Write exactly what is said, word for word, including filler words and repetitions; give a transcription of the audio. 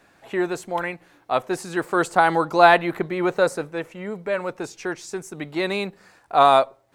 here this morning. Uh, if this is your first time, we're glad you could be with us. If, if you've been with this church since the beginning, uh,